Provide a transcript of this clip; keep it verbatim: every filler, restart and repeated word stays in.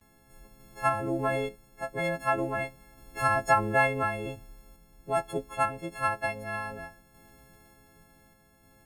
ถ้ารวยถ้าเมียถ้ารวยถ้าจำได้ไหมว่าทุกครั้งที่ข้าแต่งงานน่ะ